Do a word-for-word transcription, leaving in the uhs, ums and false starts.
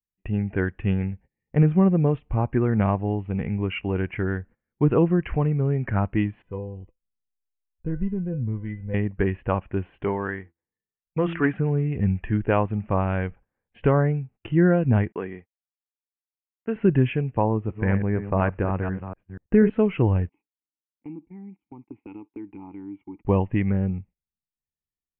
nineteen thirteen, and is one of the most popular novels in English literature, with over twenty million copies sold. There have even been movies made based off this story, most recently in two thousand five, starring Keira Knightley. This edition follows a family of five daughters. They're socialites, and the parents want to set up their daughters with wealthy men.